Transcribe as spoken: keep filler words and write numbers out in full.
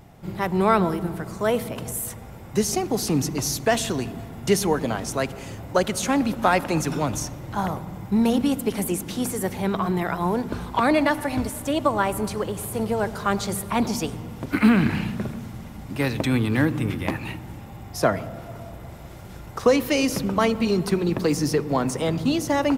Abnormal even for Clayface. This sample seems especially disorganized, like, like it's trying to be five things at once. Oh, maybe it's because these pieces of him on their own aren't enough for him to stabilize into a singular conscious entity. You guys are doing your nerd thing again. Sorry. Clayface might be in too many places at once, and he's having